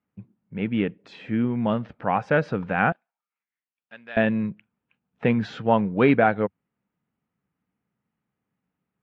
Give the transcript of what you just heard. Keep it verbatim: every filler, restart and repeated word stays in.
maybe a two month process of that. And then things swung way back over.